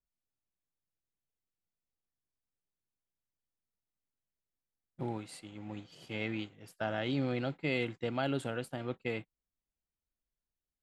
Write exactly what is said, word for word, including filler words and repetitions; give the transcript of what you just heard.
Uy, sí, muy heavy estar ahí. Me imagino que el tema de los horarios también, porque